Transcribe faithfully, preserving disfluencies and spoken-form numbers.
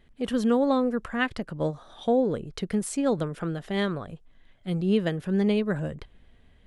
It was no longer practicable wholly to conceal them from the family, and even from the neighborhood.